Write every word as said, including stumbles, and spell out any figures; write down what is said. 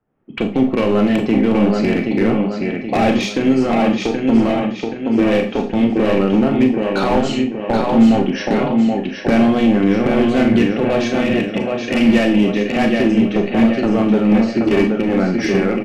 toplum kurallarına entegre olması gerekiyor. Ayrıştığınız zaman toplumla, toplum ve toplumun kurallarından bir kaos ortamı oluşuyor. Ben ona inanıyorum. O yüzden gettolaşmayı engelleyecek, herkesin topluma kazandırılması gerektiğini ben düşünüyorum.